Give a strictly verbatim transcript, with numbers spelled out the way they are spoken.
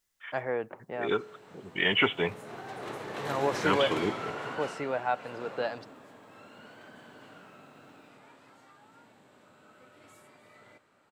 I heard, yeah. Yep, it'll be interesting. You know, we'll see what Absolutely. we'll see what happens with the M C